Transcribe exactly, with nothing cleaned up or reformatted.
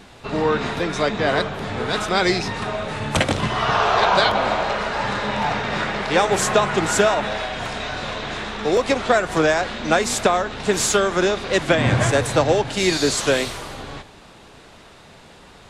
board, things like that. that that's not easy. Get that one. He almost stuffed himself. But we'll give him credit for that. Nice start, conservative, advance. That's the whole key to this thing.